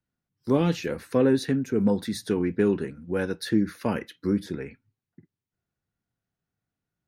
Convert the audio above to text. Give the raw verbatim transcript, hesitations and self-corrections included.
Raja follows him to a multi-story building where the two fight brutally.